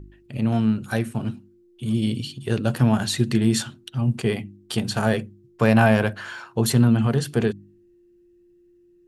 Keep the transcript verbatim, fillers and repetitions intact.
en un iPhone y, y es la que más se utiliza, aunque quién sabe, pueden haber opciones mejores, pero